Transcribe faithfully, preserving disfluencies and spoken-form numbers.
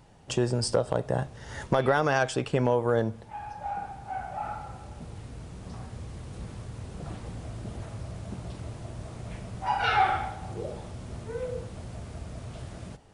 and stuff like that. My grandma actually came over and